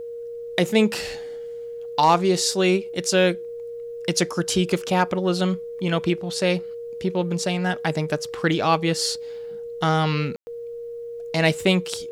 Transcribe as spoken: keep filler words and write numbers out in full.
I think, obviously, it's a it's a critique of capitalism. You know, people say, people have been saying that. I think that's pretty obvious. Um, and I think